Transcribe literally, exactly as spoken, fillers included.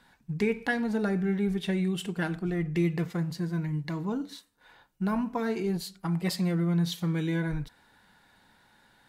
Datetime is a library which I use to calculate date differences and intervals. NumPy is, I'm guessing everyone is familiar, and it's